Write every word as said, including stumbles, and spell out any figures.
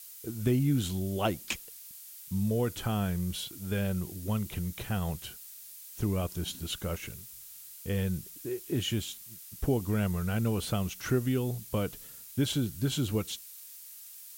they use like more times than one can count throughout this discussion. And it's just poor grammar. And I know it sounds trivial, but this is this is what's